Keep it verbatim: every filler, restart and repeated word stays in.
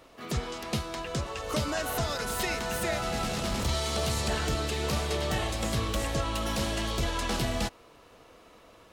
Come il foro, sì, sì.